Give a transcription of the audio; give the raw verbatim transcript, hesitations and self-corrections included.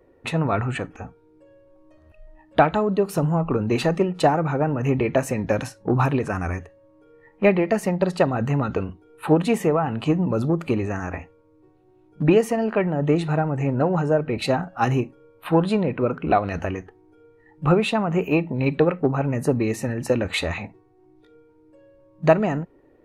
नुकसान वाढू शकतं. टाटा उद्योग समूहाकडून देशातील चार भागांमध्ये डेटा सेंटर्स उभारले जाणार आहेत. या डेटा सेंटर्सच्या माध्यमातून फोर जी सेवा आणखी मजबूत केली जाणार आहे. बी एस एन एलकडनं देशभरामध्ये नऊ हजारपेक्षा अधिक फोर जी नेटवर्क लावण्यात आलेत. भविष्यामध्ये एक नेटवर्क उभारण्याचं बी एस एन एलचं लक्ष आहे. दरम्यान